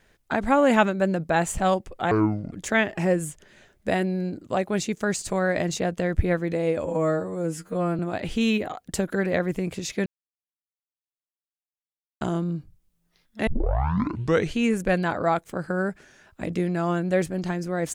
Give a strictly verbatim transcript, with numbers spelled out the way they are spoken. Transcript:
I probably haven't been the best help. I, Trent has been, like when she first tore and she had therapy every day or was going, he took her to everything because she couldn't. Um, and, but he's been that rock for her. I do know. And there's been times where I've